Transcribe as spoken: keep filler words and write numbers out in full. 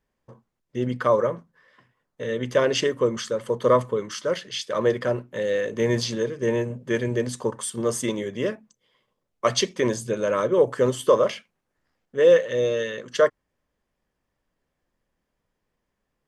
diye bir kavram. E, bir tane şey koymuşlar, fotoğraf koymuşlar. İşte Amerikan e, denizcileri derin, derin deniz korkusunu nasıl yeniyor diye. Açık denizdeler abi, okyanustalar. Ve e, uçak